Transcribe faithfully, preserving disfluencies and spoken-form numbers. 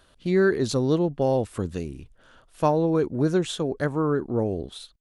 Here is a little ball for thee. Follow it whithersoever it rolls.